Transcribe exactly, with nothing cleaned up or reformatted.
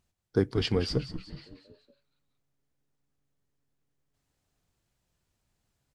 Tek başımaysa.